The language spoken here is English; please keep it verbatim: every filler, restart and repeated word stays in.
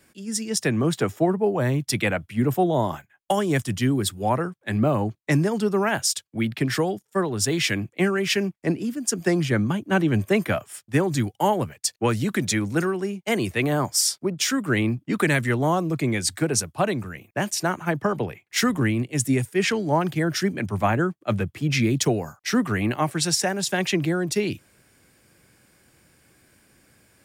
Easiest and most affordable way to get a beautiful lawn. All you have to do is water and mow, and they'll do the rest. Weed control, fertilization, aeration, and even some things you might not even think of. They'll do all of it, while you can do literally anything else. With TruGreen, you can have your lawn looking as good as a putting green. That's not hyperbole. TruGreen is the official lawn care treatment provider of the P G A Tour. TruGreen offers a satisfaction guarantee.